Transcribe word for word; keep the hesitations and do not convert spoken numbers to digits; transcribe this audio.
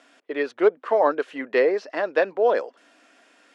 It is good corned a few days and then boiled.